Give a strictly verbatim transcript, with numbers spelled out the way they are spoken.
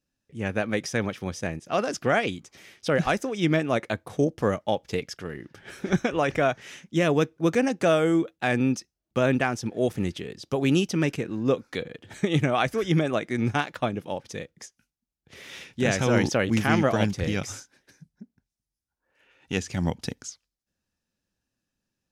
Yeah, that makes so much more sense. Oh, that's great. Sorry, I thought you meant like a corporate optics group. like, a, yeah, we're, we're going to go and burn down some orphanages, but we need to make it look good. you know, I thought you meant like in that kind of optics. Yeah, That's sorry, sorry. Camera optics. Yes, camera optics.